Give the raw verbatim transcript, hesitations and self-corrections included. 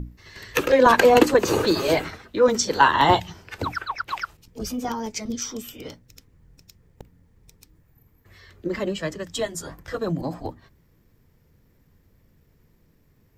对了 ，A I 错题笔用起来。我现在要来整理数学。你们看刘璇这个卷子特别模糊。